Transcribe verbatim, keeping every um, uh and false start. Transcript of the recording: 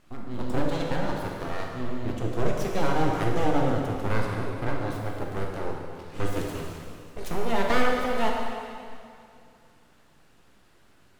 뭐 그런 적이 따로 없었다. 음. 좀 도래치기하는 반대하는 좀 돌아서 그런 모습밖에 보였다고 볼 수 있죠. 정부야당